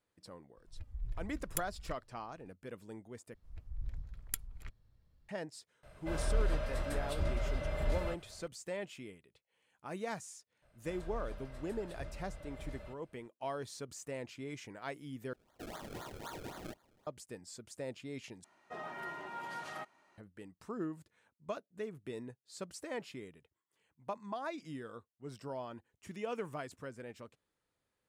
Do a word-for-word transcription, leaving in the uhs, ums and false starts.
its own words. On Meet the Press, Chuck Todd, in a bit of linguistic Pence, who asserted that the allegations weren't substantiated. Ah, uh, yes, they were. The women attesting to the groping are substantiation, that is their substance, substantiations have been proved, but they've been substantiated. But my ear was drawn to the other vice presidential